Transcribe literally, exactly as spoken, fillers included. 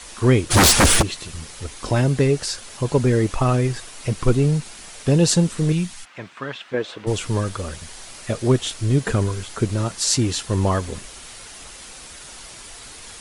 great feasting with clam bakes, huckleberry pies, and pudding, venison for meat, and fresh vegetables from our garden, at which newcomers could not cease from marveling.